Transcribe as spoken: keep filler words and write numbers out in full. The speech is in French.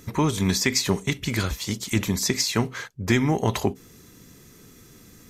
compose d'une section épigraphique et d'une section démo-anthropologique.